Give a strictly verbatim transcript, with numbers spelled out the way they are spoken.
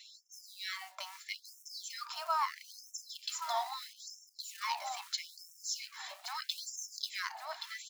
and things that you okay what? It's normal. You like the same job. So, you know, if you are, you know, in a